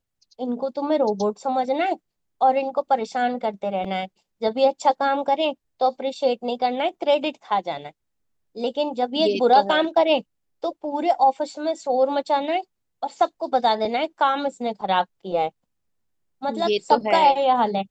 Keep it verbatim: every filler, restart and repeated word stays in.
इनको तुम्हें रोबोट समझना है और इनको परेशान करते रहना है। जब ये अच्छा काम करें तो अप्रिशिएट नहीं करना है, क्रेडिट खा जाना है। लेकिन जब ये ये बुरा तो है। काम करें तो पूरे ऑफिस में शोर मचाना है और सबको बता देना है काम इसने खराब किया है। मतलब ये तो सबका है। है ये हाल है।